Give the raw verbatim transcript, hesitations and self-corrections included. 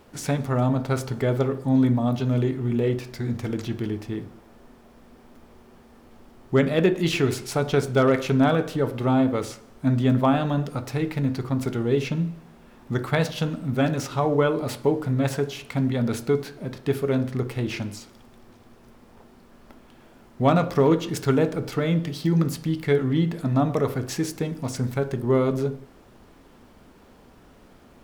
The same parameters together only marginally relate to intelligibility. When added issues such as directionality of drivers and the environment are taken into consideration, the question then is how well a spoken message can be understood at different locations. One approach is to let a trained human speaker read a number of existing or synthetic words